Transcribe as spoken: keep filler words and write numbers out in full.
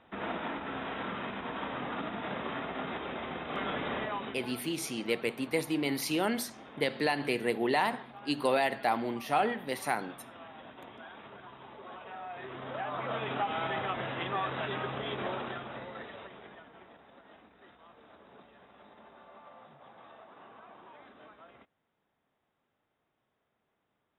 Edifici de petites dimensions, de planta irregular i coberta amb un sol vessant.